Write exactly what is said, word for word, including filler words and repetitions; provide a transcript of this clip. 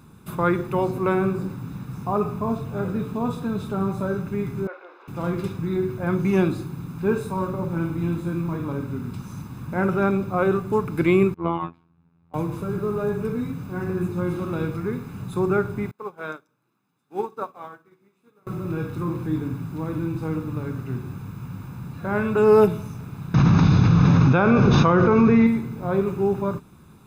five top lines. I'll first, at the first instance, I'll try to create ambience, this sort of ambience in my library, and then I'll put green plants outside the library and inside the library, so that people have both the artificial and the natural feeling while inside the library. And uh, then certainly I'll go for